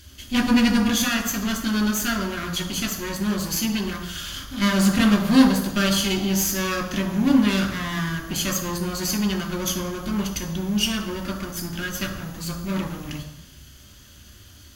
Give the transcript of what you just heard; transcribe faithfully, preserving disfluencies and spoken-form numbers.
Як вони відображаються, власне, на населення, адже під час виїзного засідання, зокрема, ви, виступаючи із трибуни, під час виїзного засідання наголошували на тому, що дуже велика концентрація онкозахворювань.